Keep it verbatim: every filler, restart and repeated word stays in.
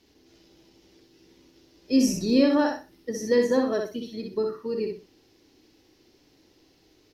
Izgiɣ zlazeɣ ɣef tikli n wakud-iw.